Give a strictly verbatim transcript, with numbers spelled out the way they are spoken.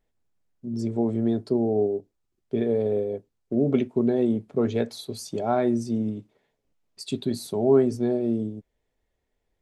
desenvolvimento é, público, né, e projetos sociais e instituições, né, e